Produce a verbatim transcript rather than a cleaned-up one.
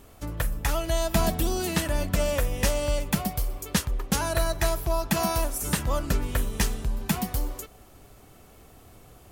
I'll never do it again. I'd rather focus on me.